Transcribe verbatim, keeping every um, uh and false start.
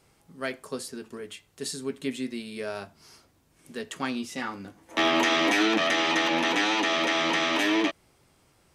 right close to the bridge. This is what gives you the uh, the twangy sound.